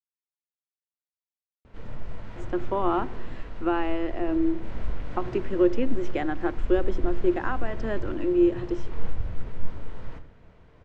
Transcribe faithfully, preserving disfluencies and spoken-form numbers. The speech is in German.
davor, weil ähm, auch die Prioritäten sich geändert hat. Früher habe ich immer viel gearbeitet und irgendwie hatte ich